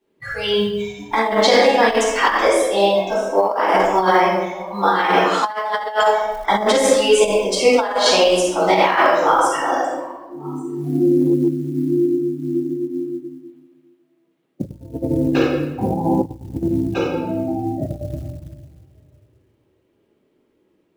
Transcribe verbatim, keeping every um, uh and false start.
cream, and I'm gently going to pat this in before I apply my highlighter, and I'm just using the two light shades from the Hourglass palette.